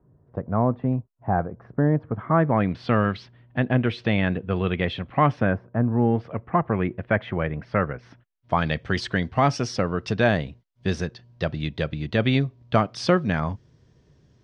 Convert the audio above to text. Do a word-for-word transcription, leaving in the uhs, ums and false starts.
technology, have experience with high-volume serves, and understand the litigation process and rules of properly effectuating service. Find a pre-screened process server today. Visit w w w dot serve now